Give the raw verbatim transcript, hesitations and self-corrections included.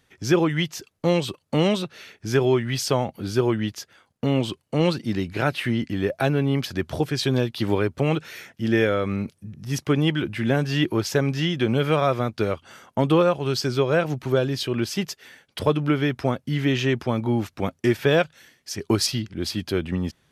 zéro huit onze onze zéro huit cents zéro huit onze onze, il est gratuit, il est anonyme, c'est des professionnels qui vous répondent. Il est euh, disponible du lundi au samedi de neuf heures à vingt heures. En dehors de ces horaires, vous pouvez aller sur le site w w w point i v g point gouv point f r. C'est aussi le site du ministère.